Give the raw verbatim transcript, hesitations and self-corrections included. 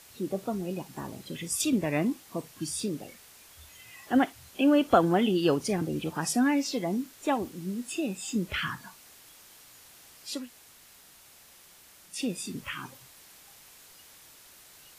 体都分为两大类，就是信的人和不信的人。那么因为本文里有这样的一句话，神爱世人，叫一切信他的，是不是？一切信他的，